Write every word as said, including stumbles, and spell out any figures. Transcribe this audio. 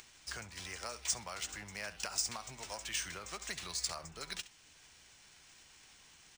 Können die Lehrer zum Beispiel mehr das machen, worauf die Schüler wirklich Lust haben? Birgit?